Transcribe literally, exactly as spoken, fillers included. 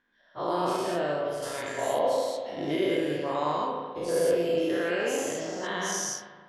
Um, so it's not your fault. You did everything wrong. It's okay to be curious and sometimes